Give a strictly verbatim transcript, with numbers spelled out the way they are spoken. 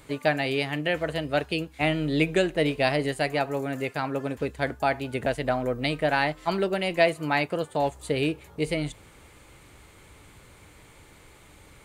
तरीका नहीं है, hundred percent working and legal तरीका है। जैसा कि आप लोगों ने देखा, हम लोगों ने कोई थर्ड पार्टी जगह से डाउनलोड नहीं करा है, हम लोगों ने गाइस माइक्रोसॉफ्ट से ही इसे